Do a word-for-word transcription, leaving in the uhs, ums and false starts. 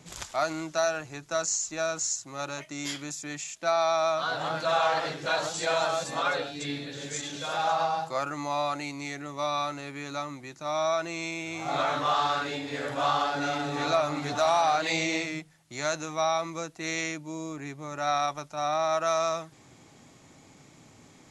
अंतर्हितस्य स्मरति विशिष्टा अंतर्हितस्य स्मरति विशिष्टा कर्माणि निर्वाण विलंबितानि कर्माणि निर्वाण विलंबितानि यद्वाम्बते भूरिभुरावतार